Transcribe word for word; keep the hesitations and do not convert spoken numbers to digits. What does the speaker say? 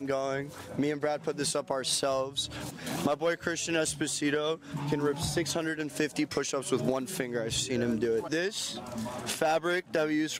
going. Me and Brad put this up ourselves. My boy Christian Esposito can rip six hundred fifty push-ups with one finger. I've seen him do it. This fabric that we use